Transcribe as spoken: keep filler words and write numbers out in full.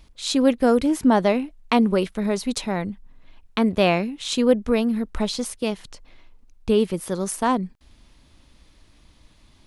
She would go to his mother and wait for his return, and there she would bring her precious gift, David's little son.